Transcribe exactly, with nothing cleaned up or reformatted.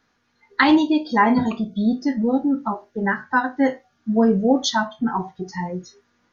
Einige kleinere Gebiete wurden auf benachbarte Woiwodschaften aufgeteilt.